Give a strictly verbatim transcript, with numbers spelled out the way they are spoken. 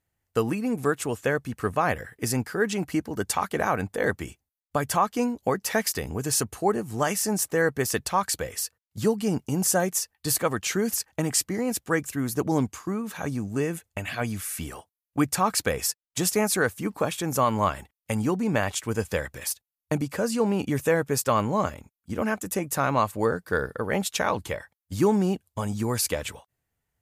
The leading virtual therapy provider is encouraging people to talk it out in therapy. By talking or texting with a supportive, licensed therapist at Talkspace, you'll gain insights, discover truths, and experience breakthroughs that will improve how you live and how you feel. With Talkspace, just answer a few questions online, and you'll be matched with a therapist. And because you'll meet your therapist online, you don't have to take time off work or arrange childcare. You'll meet on your schedule.